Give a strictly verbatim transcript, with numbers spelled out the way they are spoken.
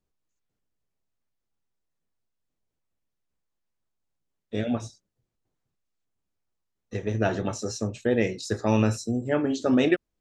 É uma, é verdade, é uma sensação diferente. Você falando assim, realmente também deu.